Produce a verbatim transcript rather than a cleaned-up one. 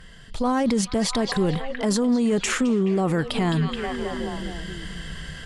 Plied as best I could, as only a true lover can.